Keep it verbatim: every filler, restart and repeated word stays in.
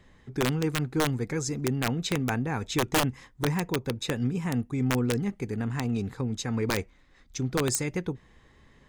Thủ tướng Lê Văn Cương về các diễn biến nóng trên bán đảo Triều Tiên với hai cuộc tập trận Mỹ-Hàn quy mô lớn nhất kể từ năm hai nghìn không trăm mười bảy. Chúng tôi sẽ tiếp tục